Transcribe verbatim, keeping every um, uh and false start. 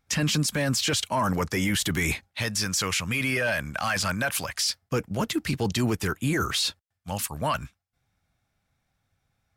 Attention spans just aren't what they used to be. Heads in social media and eyes on Netflix. But what do people do with their ears? Well, for one,